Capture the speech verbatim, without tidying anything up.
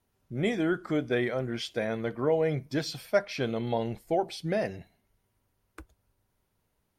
Neither could they understand the growing disaffection among Thorpe's men.